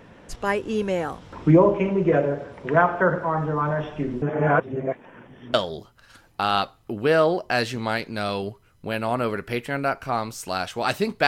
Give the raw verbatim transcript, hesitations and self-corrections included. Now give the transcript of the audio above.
by email. We all came together, wrapped our arms around our students. Will, uh, Will, as you might know, went on over to patreon dot com slash, well, I think back